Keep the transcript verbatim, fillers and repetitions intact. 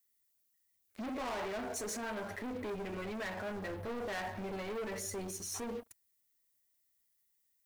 Juba oli otsa saanud gripihirmu nime kandev toode, mille juures seisis silt